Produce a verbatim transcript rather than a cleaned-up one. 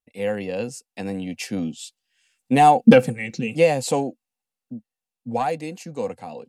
areas and then you choose. Now, definitely. Yeah. So why didn't you go to college?